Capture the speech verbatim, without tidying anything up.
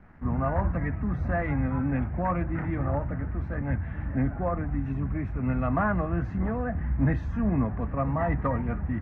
Una volta che tu sei nel, nel cuore di Dio, una volta che tu sei nel, nel cuore di Gesù Cristo, nella mano del Signore, nessuno potrà mai toglierti